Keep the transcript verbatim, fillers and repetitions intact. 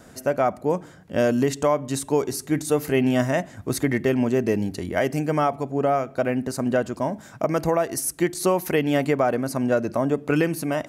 तक आपको list of जिसको स्किज़ोफ्रेनिया है उसकी डिटेल मुझे देनी चाहिए। आई थिंक मैं आपको पूरा करंट समझा चुका हूँ। अब मैं थोड़ा स्किज़ोफ्रेनिया के बारे में समझा देता हूँ जो प्रीलिम्स में